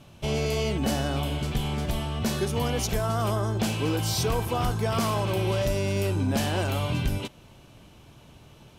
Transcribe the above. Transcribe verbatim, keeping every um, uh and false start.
Now, cause when it's gone, well, it's so far gone away now.